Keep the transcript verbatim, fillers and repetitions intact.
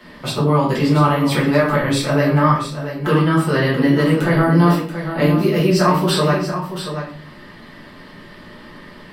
of the world that he's not answering their prayers. Are they not good enough? Are they, they didn't pray hard enough? And he's also like